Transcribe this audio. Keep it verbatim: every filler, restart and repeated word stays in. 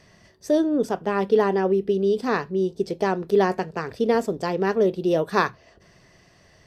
ซึ่งสัปดาห์กีฬานาวีปีนี้ค่ะมีกิจกรรมกีฬาต่างๆที่น่าสนใจมากเลยทีเดียวค่ะ